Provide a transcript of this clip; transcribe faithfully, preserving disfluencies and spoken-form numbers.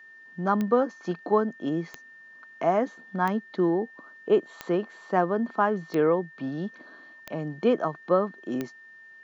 Number sequence IS S nine two eight six seven five Zero B and Date of birth IS